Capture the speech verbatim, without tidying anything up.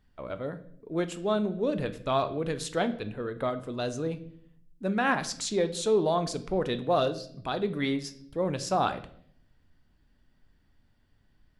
however, which one would have thought would have strengthened her regard for Leslie. The mask she had so long supported was, by degrees, thrown aside.